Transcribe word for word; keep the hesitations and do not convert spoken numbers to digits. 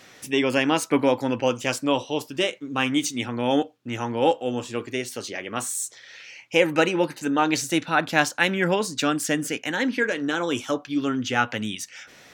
でございます。僕はこのポッドキャストのホストで毎日日本語を日本語を面白くて差し上げます。Hey everybody, welcome to the Manga Sensei Podcast. I'm your host, John Sensei, and I'm here to not only help you learn Japanese,